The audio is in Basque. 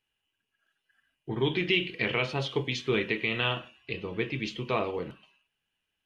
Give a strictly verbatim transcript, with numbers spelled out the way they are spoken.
Urrutitik erraz asko piztu daitekeena edo beti piztuta dagoena.